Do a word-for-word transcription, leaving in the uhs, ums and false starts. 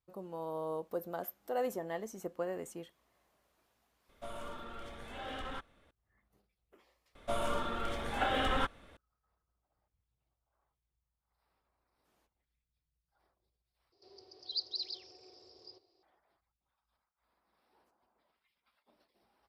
como pues más tradicionales, si se puede decir.